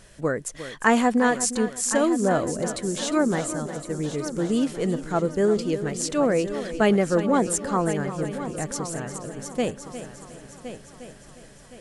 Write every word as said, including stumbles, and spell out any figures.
Words. I have not stooped so low as to assure myself of the reader's belief in the probability of my story by never once calling on him for the exercise of his faith.